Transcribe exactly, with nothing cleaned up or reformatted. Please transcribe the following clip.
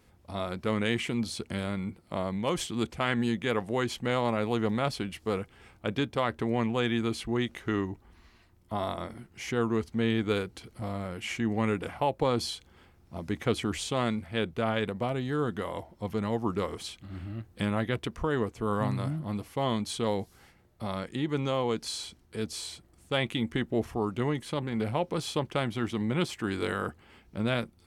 uh, donations, and uh, most of the time you get a voicemail and I leave a message, but I did talk to one lady this week who uh, shared with me that uh, she wanted to help us uh, because her son had died about a year ago of an overdose, mm-hmm. and I got to pray with her on mm-hmm. the on the phone. So uh, even though it's it's thanking people for doing something to help us, sometimes there's a ministry there, and that